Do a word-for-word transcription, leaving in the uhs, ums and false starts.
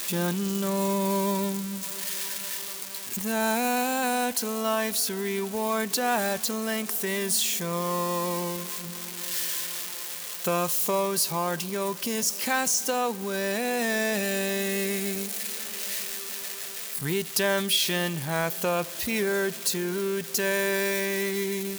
You know that life's reward at length is shown. The foe's hard yoke is cast away. Redemption hath appeared today.